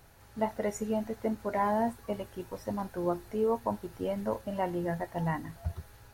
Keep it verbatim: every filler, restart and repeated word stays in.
Las tres siguientes temporadas el equipo se mantuvo activo compitiendo en la liga catalana.